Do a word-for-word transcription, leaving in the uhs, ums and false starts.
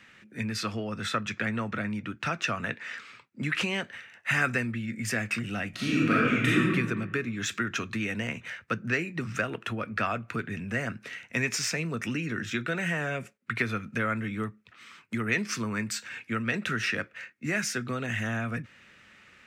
and this is a whole other subject I know, but I need to touch on it. You can't have them be exactly like you, but you do give them a bit of your spiritual D N A. But they develop to what God put in them. And it's the same with leaders. You're going to have, because of they're under your your influence, your mentorship, yes, they're going to have a